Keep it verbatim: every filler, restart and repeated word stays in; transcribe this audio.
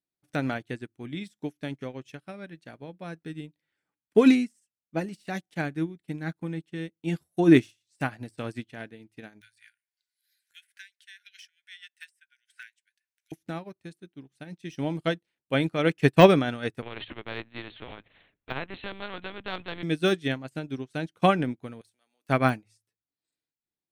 رفتن مرکز پلیس، گفتن که آقا چه خبره، جواب باید بدین. پلیس ولی شک کرده بود که نکنه که این خودش صحنه سازی کرده این تیراندازی رو. گفتن که آقا شما بیا یه تست دروغ سنج بده. گفتن آقا تست دروغ سنج چیه؟ شما میخواید با این کارا کتاب منو اعتبارش رو ببرید زیر سوال. بعدش هم من آدم دمدمی مزاجی ام، اصلا دروغ سنج کار نمیکنه واسه من، معتبر نیست.